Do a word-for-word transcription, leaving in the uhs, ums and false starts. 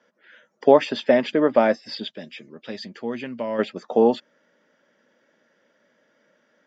Porsche substantially revised the suspension, replacing torsion bars with coils